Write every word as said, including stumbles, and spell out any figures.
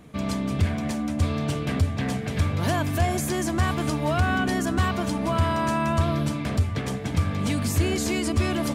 Her face is a map of the world, is a map of the world. You can see she's a beautiful